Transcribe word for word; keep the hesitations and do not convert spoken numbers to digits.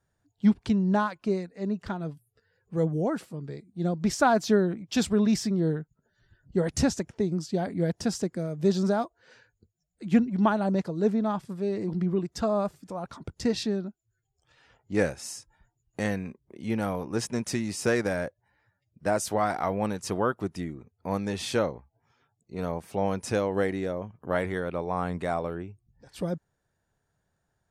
you cannot get any kind of reward from it, you know, besides your just releasing your your artistic things, your, your artistic uh, visions out. You you might not make a living off of it. It will be really tough. It's a lot of competition. Yes. And, you know, listening to you say that, that's why I wanted to work with you on this show. You know, Flow and Tell Radio right here at Align Gallery. That's right.